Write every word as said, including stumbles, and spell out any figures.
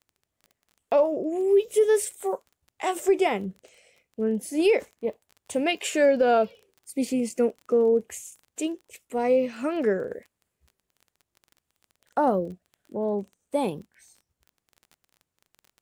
Oh, we do this for every den once a year. Yeah, to make sure the species don't go extinct by hunger. Oh, well, thanks.